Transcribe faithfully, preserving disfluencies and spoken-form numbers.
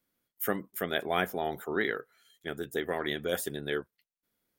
from, from that lifelong career, you know, that they've already invested in their